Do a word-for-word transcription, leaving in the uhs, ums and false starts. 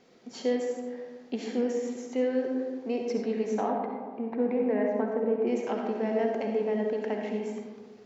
Just issues still need to be resolved, including the responsibilities of developed and developing countries.